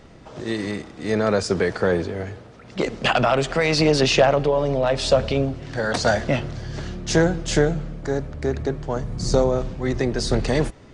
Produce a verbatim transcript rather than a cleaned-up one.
You, you know that's a bit crazy, right? Yeah, about as crazy as a shadow-dwelling, life-sucking... parasite. Yeah. True, true. Good, good, good point. So, uh, where do you think this one came from?